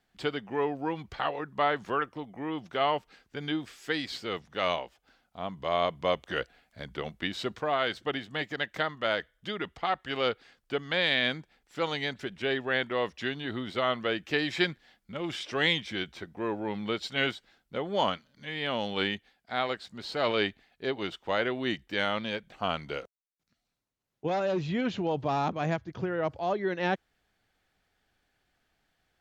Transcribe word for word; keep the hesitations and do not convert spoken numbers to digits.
to the Grow Room, powered by Vertical Groove Golf, the new face of golf. I'm Bob Bubka, and don't be surprised, but he's making a comeback due to popular demand, filling in for Jay Randolph Junior, who's on vacation. No stranger to Grow Room listeners, the one, the only, Alex Maselli. It was quite a week down at Honda. Well, as usual, Bob, I have to clear up all your inaccuracies.